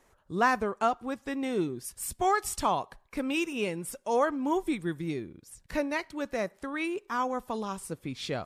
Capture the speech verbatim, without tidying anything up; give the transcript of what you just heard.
Lather up with the news, sports talk, comedians, or movie reviews. Connect with that three-hour philosophy show.